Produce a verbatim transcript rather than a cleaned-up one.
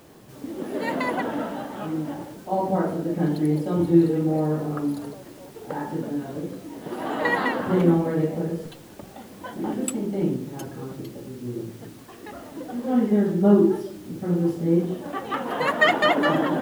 in all parts of the country. Some zoos are more um, active than others, depending on where they put us. It's an interesting thing to have concerts at the zoo. Sometimes there's moats in front of the stage.